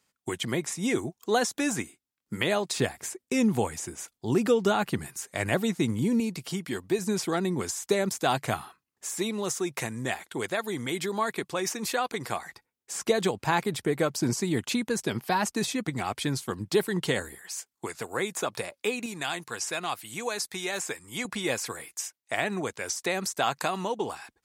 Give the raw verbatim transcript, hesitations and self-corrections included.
which makes you less busy. Mail checks, invoices, legal documents, and everything you need to keep your business running with Stamps dot com. Seamlessly connect with every major marketplace and shopping cart. Schedule package pickups and see your cheapest and fastest shipping options from different carriers, with rates up to eighty-nine percent off U S P S and U P S rates. And with the Stamps dot com mobile app,